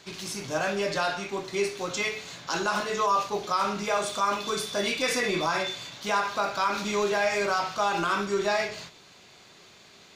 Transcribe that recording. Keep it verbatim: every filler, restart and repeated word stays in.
कि किसी धर्म या जाति को ठेस पहुँचे। अल्लाह ने जो आपको काम दिया उस काम को इस तरीके से निभाएं कि आपका काम भी हो जाए और आपका नाम भी हो जाए।